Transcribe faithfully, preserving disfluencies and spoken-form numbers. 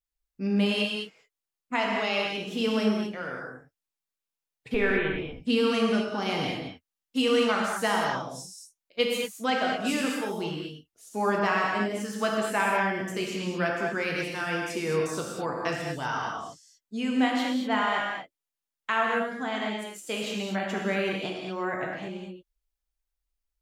make headway in healing the earth. Period. Healing the planet. Healing ourselves. It's like a beautiful week for that. And this is what the Saturn stationing retrograde is going to support as well. You mentioned that outer planets stationing retrograde, in your opinion,